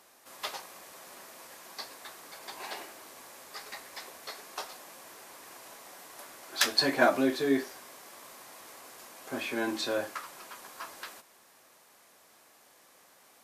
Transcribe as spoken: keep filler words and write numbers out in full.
So take out Bluetooth, press your enter.